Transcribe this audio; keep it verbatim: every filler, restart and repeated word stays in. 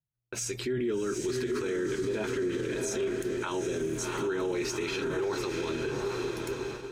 A security alert was declared mid-afternoon at Saint Albans railway station north of London.